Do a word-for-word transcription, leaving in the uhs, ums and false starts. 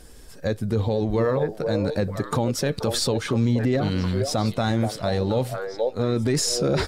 at the whole world and at the concept of social media. Mm. Sometimes I love uh, this uh,